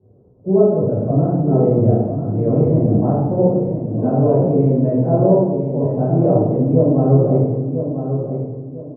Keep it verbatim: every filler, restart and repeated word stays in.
Cuatro personas, una de ellas de origen vasco, dado que el mercado costaría, obtendría un valor de